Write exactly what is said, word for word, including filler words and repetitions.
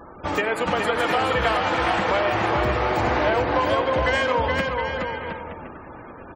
Tiene suspensión de fábrica. Pues, es un poco